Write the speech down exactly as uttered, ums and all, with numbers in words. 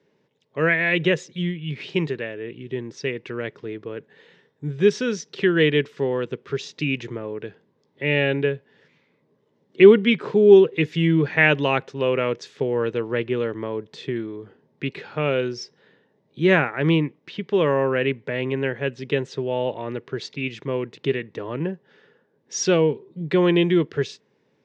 Or I I guess you you hinted at it, you didn't say it directly, but this is curated for the prestige mode, and it would be cool if you had locked loadouts for the regular mode too, because yeah, I mean, people are already banging their heads against the wall on the prestige mode to get it done. So going into a pres-